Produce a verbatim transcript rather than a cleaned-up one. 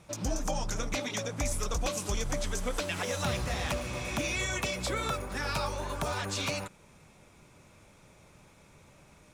Move on, cause I'm giving you the pieces of the puzzle, so your picture is perfect. How you like that? Hear the truth now, watch it.